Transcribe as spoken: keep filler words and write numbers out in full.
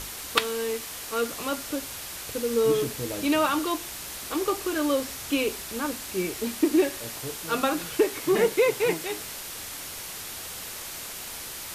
But I'm gonna put put a little. You, put like you know what? I'm gonna I'm gonna put a little skit, not a skit. A I'm about to put a clip.